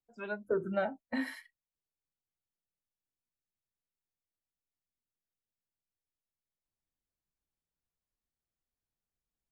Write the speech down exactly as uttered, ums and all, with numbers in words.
Bunun tadına.